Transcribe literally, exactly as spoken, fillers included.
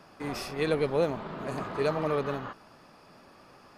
Y es lo que podemos, tiramos con lo que tenemos.